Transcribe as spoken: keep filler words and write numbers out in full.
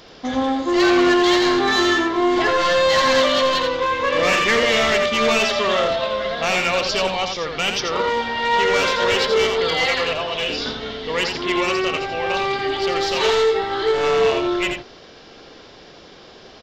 here we are in Key West for, I don't know, a Sail Monster adventure. Key West Race Week or whatever the hell it is. The Race to Key West out of Florida, Sarasota. Um,